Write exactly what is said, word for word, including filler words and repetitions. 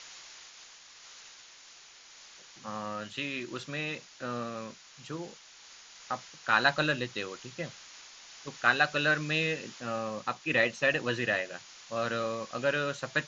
अ, जी, उसमें अ, जो आप काला कलर लेते हो, ठीक है? तो काला कलर में अ, आपकी राइट साइड वज़ीर आएगा और अ, अगर सफ़ेद